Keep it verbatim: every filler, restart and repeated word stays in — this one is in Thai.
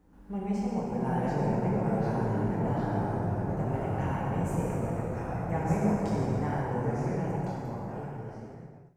มันไม่ใช่หมดเวลาเฉยๆไม่หมดเวลาเลยไม่หมดมันยังไม่ได้ถ่ายไม่เสร็จยังไม่หมดคิวหน้าเลยไม่ได้คิวหมด